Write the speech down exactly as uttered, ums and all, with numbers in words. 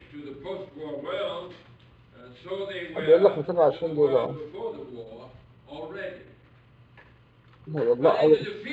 to the post-war world, uh, so they were بيقول لك مئتين وعشرين جيجا. before the war already. لا